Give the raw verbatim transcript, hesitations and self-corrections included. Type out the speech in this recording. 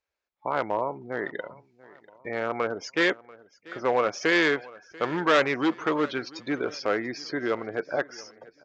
Hi, Mom. There you go. And I'm going to hit escape because I want to save. Remember, I need root privileges to do this, so I use sudo. I'm going to hit X